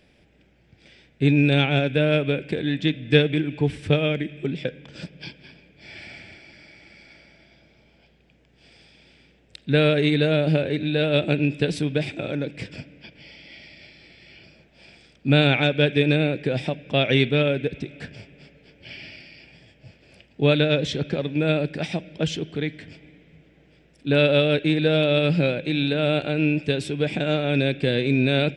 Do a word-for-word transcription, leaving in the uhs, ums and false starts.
إن عذابك الجد بالكفار ملحق لا إله إلا أنت سبحانك ما عبدناك حق عبادتك ولا شكرناك حق شكرك لا إله إلا أنت سبحانك إنا